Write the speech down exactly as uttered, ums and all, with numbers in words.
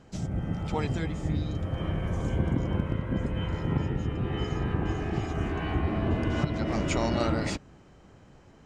twenty, thirty feet. Look at my trolling ladders.